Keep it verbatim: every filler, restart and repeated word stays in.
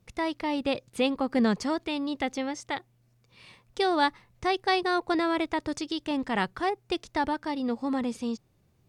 大会で全国の頂点に立ちました。今日は大会が行われた栃木県から帰ってきたばかりの誉選手。